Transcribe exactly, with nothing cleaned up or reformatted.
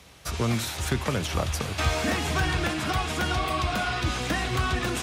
und für College-Schlagzeug.